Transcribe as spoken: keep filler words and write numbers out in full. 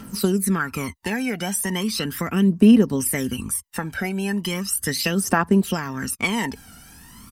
Foods Market. They're your destination for unbeatable savings. From premium gifts to show-stopping flowers and